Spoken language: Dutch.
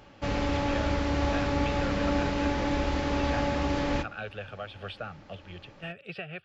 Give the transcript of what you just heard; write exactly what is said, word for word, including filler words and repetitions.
Gaan uitleggen waar ze voor staan als biertje. Ja, zij heeft